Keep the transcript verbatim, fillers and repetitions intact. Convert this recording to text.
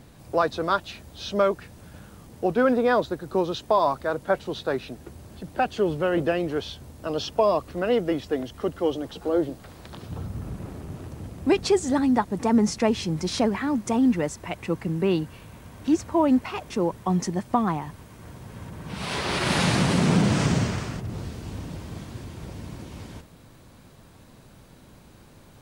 lights a match, smoke, or do anything else that could cause a spark at a petrol station. See, petrol's very dangerous, and a spark from any of these things could cause an explosion. Richard's lined up a demonstration to show how dangerous petrol can be. He's pouring petrol onto the fire.